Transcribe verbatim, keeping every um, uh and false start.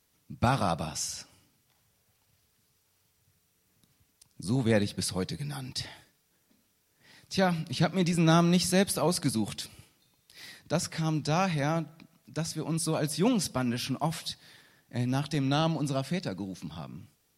Barabbas. So werde ich bis heute genannt. Tja, ich habe mir diesen Namen nicht selbst ausgesucht. Das kam daher, dass wir uns so als Jungsbande schon oft nach dem Namen unserer Väter gerufen haben.